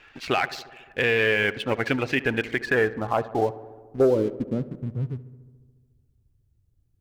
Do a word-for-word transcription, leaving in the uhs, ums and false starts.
slags. Øh, hvis man for eksempel har set den Netflix-serie med High Score, hvor øh,